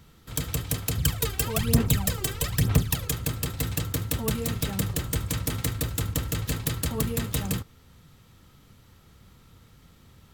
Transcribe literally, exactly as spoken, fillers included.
Audio Jungle. Audio Jungle. Audio Jungle.